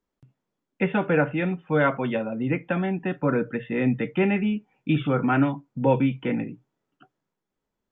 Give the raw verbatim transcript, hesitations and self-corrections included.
Esa operación fue apoyada directamente por el presidente Kennedy y su hermano Bobby Kennedy.